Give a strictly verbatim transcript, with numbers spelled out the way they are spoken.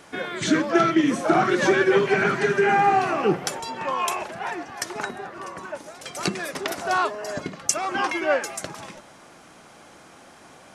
Przed nami starcie drugie Rock'n'Roll! Tam, tam, tam,